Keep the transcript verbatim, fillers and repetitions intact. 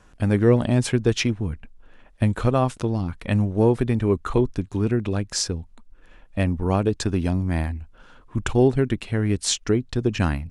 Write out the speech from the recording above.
And the girl answered that she would, and cut off the lock, and wove it into a coat that glittered like silk, and brought it to the young man, who told her to carry it straight to the giant.